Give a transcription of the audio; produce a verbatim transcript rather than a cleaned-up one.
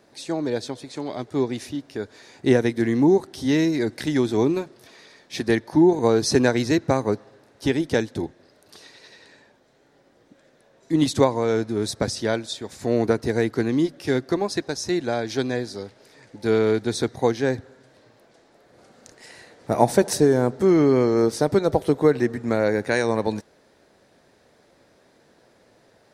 mais la science-fiction un peu horrifique et avec de l'humour, qui est Cryozone, chez Delcourt, scénarisé par Thierry Calto. Une histoire de spatiale sur fond d'intérêt économique. Comment s'est passée la genèse de, de ce projet ? En fait, c'est un peu, c'est un peu n'importe quoi le début de ma carrière dans la bande dessinée.